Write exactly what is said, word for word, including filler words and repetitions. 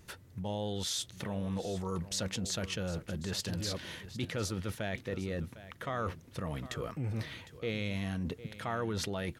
balls thrown over such and such a, a distance yep. because of the fact that he had Carr throwing to him. Mm-hmm. And Carr was like,